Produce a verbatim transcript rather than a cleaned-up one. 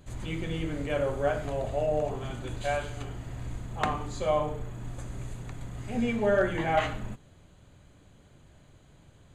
You can even get a retinal hole and a detachment. Um, so anywhere you have